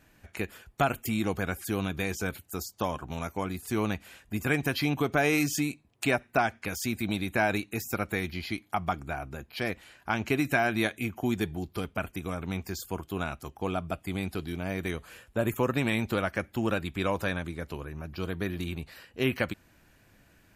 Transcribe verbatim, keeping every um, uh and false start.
partì l'operazione Desert Storm, una coalizione di trentacinque paesi che attacca siti militari e strategici a Baghdad. C'è anche l'Italia, il cui debutto è particolarmente sfortunato, con l'abbattimento di un aereo da rifornimento e la cattura di pilota e navigatore, il maggiore Bellini e il capitano